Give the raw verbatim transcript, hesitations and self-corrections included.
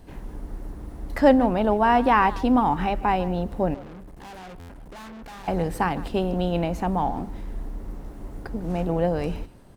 คือหนูไม่รู้ว่ายาที่หมอให้ไปมีผลอะไรหรือสารเคมีในสมองคือไม่รู้เลย